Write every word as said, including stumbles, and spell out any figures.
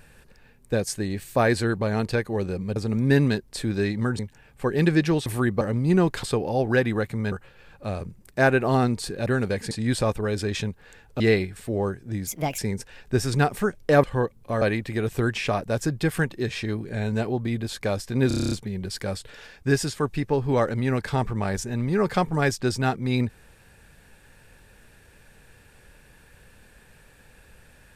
That's the Pfizer-BioNTech, or the as an amendment to the emergency for individuals of immunocompromised, so already recommended, uh, added on to Moderna vaccine use authorization uh, yay for these vaccines. This is not for everybody to get a third shot. That's a different issue, and that will be discussed, and is being discussed. This is for people who are immunocompromised, and immunocompromised does not mean